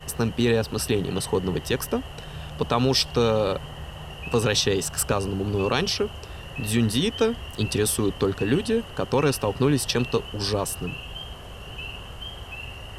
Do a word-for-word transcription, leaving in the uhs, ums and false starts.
с переосмыслением исходного текста, потому что, возвращаясь к сказанному мною раньше, дзюндиита интересуют только люди, которые столкнулись с чем-то ужасным.